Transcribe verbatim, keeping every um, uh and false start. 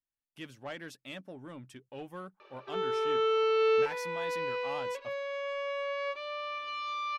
gives riders ample room to over or undershoot, maximizing their odds of